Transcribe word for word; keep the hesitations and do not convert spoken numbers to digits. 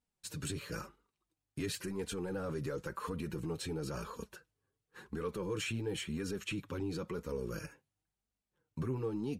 Z břicha. Jestli něco nenáviděl, tak chodit v noci na záchod. Bylo to horší než jezevčík paní Zapletalové. Bruno nikdy